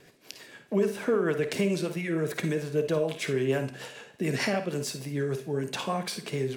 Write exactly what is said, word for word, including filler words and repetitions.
With her, the kings of the earth committed adultery, and the inhabitants of the earth were intoxicated